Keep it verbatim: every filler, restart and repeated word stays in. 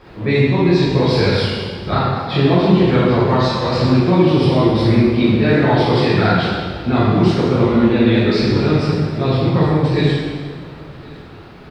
Bem, todo esse processo, tá? Se nós não tivermos a participação de todos os órgãos que integram a sociedade na busca pelo melhoramento da segurança, nós nunca vamos ter